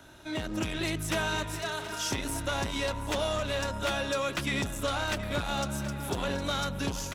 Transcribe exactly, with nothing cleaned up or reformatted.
Метры летят, чистое поле, далекий закат, вольно дышу.